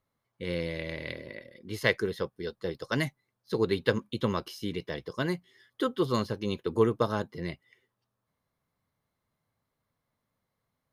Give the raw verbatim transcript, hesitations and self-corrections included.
えー、リサイクルショップ寄ったりとかね、そこで糸糸巻き仕入れたりとかね、ちょっとその先に行くとゴルパがあってね、